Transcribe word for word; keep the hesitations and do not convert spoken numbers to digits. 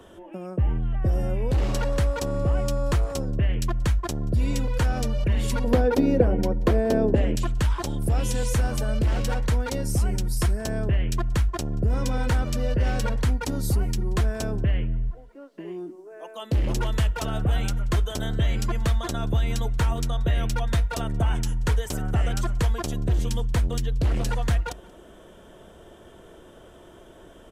Que o carro bicho vai virar motel. Faça essa danada, conheci o céu. Gama na pegada porque eu sou cruel. Olha como é que ela vem, toda neném, me mama na van e no carro também. Olha como é que ela tá, toda excitada, te come, te deixo no portão de casa. Como é que